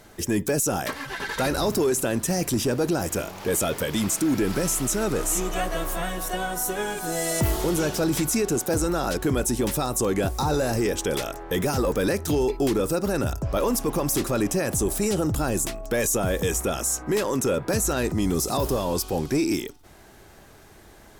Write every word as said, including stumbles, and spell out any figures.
Technik besser. Dein Auto ist ein täglicher Begleiter. Deshalb verdienst du den besten Service. Unser qualifiziertes Personal kümmert sich um Fahrzeuge aller Hersteller. Egal ob Elektro oder Verbrenner. Bei uns bekommst du Qualität zu fairen Preisen. Bessay ist das. Mehr unter bessay Bindestrich autohaus Punkt de.